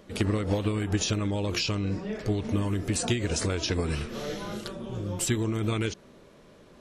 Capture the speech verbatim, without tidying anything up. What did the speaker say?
Neki broj bodova i bit će nam olakšan put na olimpijske igre sledeće godine. Sigurno je da neće